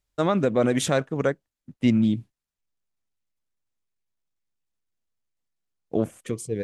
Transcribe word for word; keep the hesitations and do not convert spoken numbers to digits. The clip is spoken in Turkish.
O zaman da bana bir şarkı bırak dinleyeyim. Of, çok severim.